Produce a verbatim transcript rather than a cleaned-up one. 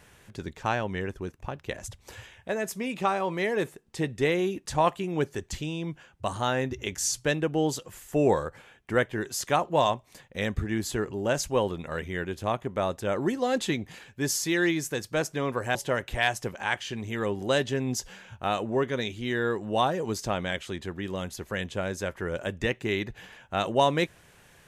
to the Kyle Meredith with podcast. And that's me, Kyle Meredith, today talking with the team behind Expendables four. Director Scott Waugh and producer Les Weldon are here to talk about uh, relaunching this series that's best known for having a star cast of action hero legends. Uh, we're going to hear why it was time actually to relaunch the franchise after a, a decade uh, while making